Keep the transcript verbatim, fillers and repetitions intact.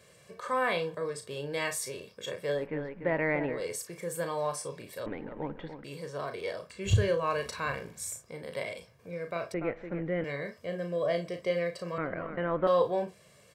crying or was being nasty, which I feel like is better anyways, because then I'll also be filming. It won't just be his audio. It's usually a lot of times in a day. We're about to get some dinner, and then we'll end at dinner tomorrow. And although it won't